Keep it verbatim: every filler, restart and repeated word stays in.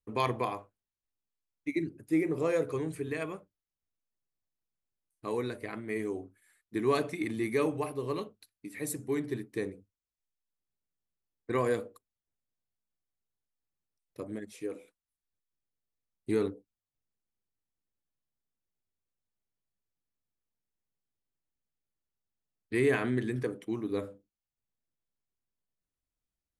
أربعة أربعة. تيجي تيجي نغير قانون في اللعبة. هقول لك يا عم ايه هو. دلوقتي اللي يجاوب واحدة غلط يتحسب بوينت للتاني. ايه رأيك؟ طب ماشي يلا. يلا. ليه يا عم اللي انت بتقوله ده؟